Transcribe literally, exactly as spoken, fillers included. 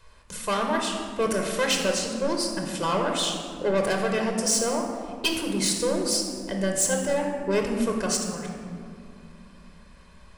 The farmers brought their fresh vegetables and flowers, or whatever they had to sell, into these stalls and then sat there waiting for customers.